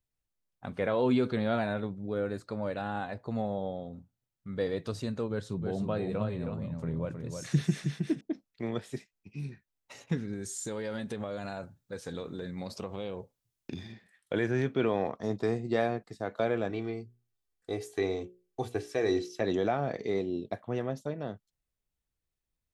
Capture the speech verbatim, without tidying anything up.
Aunque era obvio que no iba a ganar, weón, es como era, es como Bebeto ciento versus Versus bomba de bomba de hidrógeno, weón, hidrógeno, pero igual, pero igual. pues, ¿Cómo así? pues, obviamente va a ganar pues, el, el monstruo feo. Vale, socio, pero entonces ya que se acaba el anime, este, usted se, le- se leyó la, el, la- ¿cómo se llama esta vaina?